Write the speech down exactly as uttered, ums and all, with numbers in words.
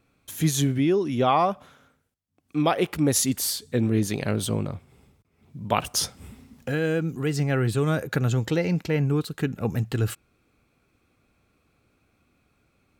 visueel, ja. Maar ik mis iets in Raising Arizona. Bart. Um, Raising Arizona, ik kan er zo'n klein, klein nootje op mijn telefoon.